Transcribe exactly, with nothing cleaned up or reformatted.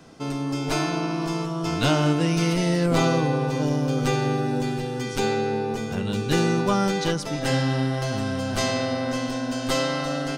Another year over, and a new one just began.